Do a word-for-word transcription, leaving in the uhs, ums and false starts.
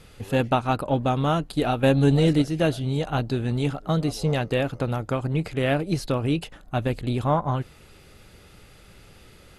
C'est Barack Obama qui avait mené les États-Unis à devenir un des signataires d'un accord nucléaire historique avec l'Iran en